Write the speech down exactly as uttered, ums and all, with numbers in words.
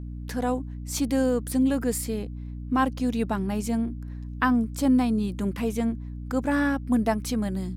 बोथोराव सिदोबजों लोगोसे मारक्युरि बांनायजों, आं चेन्नाईनि दुंथाइजों गोब्राब मोन्दांथि मोनो।